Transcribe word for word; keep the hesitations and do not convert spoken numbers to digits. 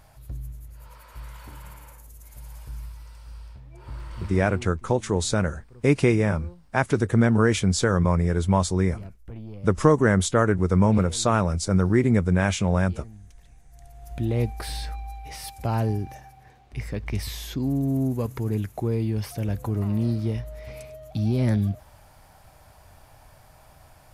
The Ataturk Cultural Center, A K M, after the commemoration ceremony at his mausoleum. The program started with a moment of silence and the reading of the national anthem. Plexo, espalda, deja que suba por el cuello hasta la coronilla y entra.